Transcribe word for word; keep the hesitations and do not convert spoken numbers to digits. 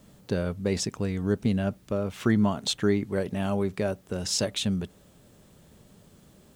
uh, basically ripping up uh, Fremont Street. Right now we've got the section between